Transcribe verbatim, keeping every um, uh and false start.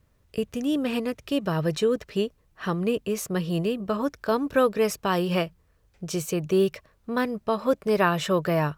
इतनी मेहनत के बावजूद भी हमने इस महीने बहुत कम प्रोग्रेस पाई है जिसे देख मन बहुत निराश हो गया।